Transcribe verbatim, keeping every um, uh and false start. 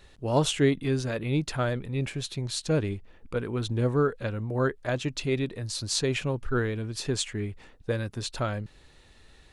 Wall Street is at any time an interesting study, but it was never at a more agitated and sensational period of its history than at this time.